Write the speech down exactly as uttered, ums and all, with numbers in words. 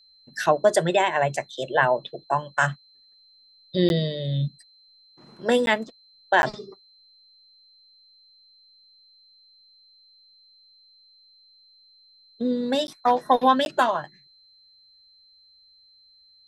เขาก็จะไม่ได้อะไรจากเคสเราถูกต้องปะอืมไม่งั้นแบบอืมไม่เขาเขาว่าไม่ต่อ